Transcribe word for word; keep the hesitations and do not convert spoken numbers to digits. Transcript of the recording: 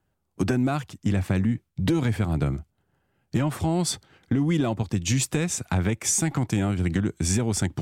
Au Danemark, il a fallu deux référendums. Et en France, le oui l'a emporté de justesse avec cinquante et un virgule zéro cinq pour cent.